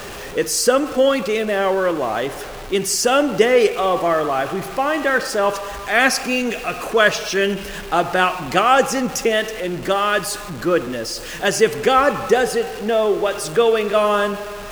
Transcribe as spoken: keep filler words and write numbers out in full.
At some point in our life, in some day of our life, we find ourselves asking a question about God's intent and God's goodness, as if God doesn't know what's going on,